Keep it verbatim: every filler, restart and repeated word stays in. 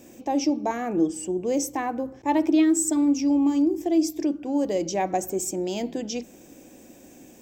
Itajubá, no sul do estado, para a criação de uma infraestrutura de abastecimento de